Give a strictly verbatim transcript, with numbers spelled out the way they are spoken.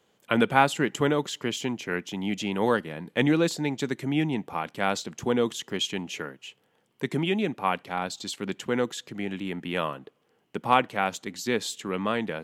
I'm the pastor at Twin Oaks Christian Church in Eugene, Oregon, and you're listening to the Communion Podcast of Twin Oaks Christian Church. The Communion Podcast is for the Twin Oaks community and beyond. The podcast exists to remind us